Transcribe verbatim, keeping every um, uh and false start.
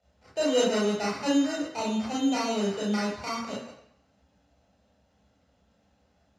There was a hundred and ten dollars in my pocket.